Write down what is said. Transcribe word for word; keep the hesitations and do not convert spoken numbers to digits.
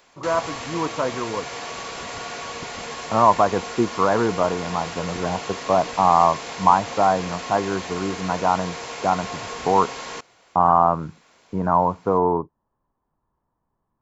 demographic view of Tiger Woods? I don't know if I could speak for everybody in my demographic, but uh, my side, you know, Tiger is the reason I got in, got into the sport. Um, you know, so